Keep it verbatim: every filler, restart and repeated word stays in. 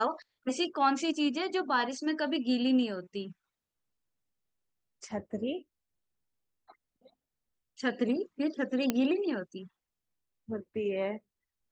ऐसी कौन सी चीज है जो बारिश में कभी गीली नहीं होती? छतरी। छतरी? ये छतरी गीली नहीं होती। होती है।